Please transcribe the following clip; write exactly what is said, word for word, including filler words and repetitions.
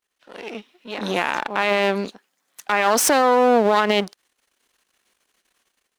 Exactly. Yeah. Yeah. I am I also wanted